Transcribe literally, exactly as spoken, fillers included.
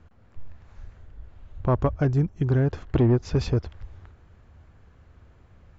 папа один играет в привет сосед